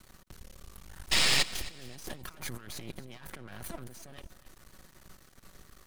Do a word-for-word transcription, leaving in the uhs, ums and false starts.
and controversy in the aftermath of the Senate